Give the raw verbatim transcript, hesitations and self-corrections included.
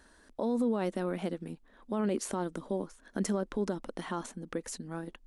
All the way they were ahead of me, one on each side of the horse, until I pulled up at the house in the Brixton Road.